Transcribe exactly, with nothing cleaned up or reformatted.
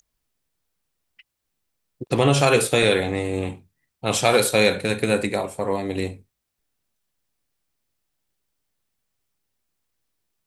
طب انا شعري قصير يعني. انا شعري قصير كده كده، هتيجي على الفرو واعمل ايه؟